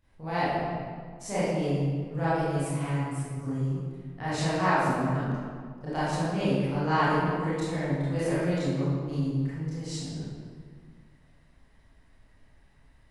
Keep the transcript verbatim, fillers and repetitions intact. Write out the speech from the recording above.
Well, said he, rubbing his hands in glee, I shall have the map, but I shall make Aladdin return to his original mean condition.